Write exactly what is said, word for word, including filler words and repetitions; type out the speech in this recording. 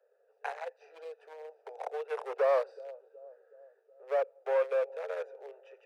اجرتون با خود خداست و بالاتر از اون چه